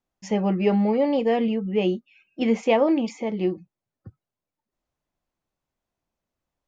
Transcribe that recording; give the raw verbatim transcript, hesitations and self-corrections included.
se volvió muy unido a Liu Bei y deseaba unirse a Liu.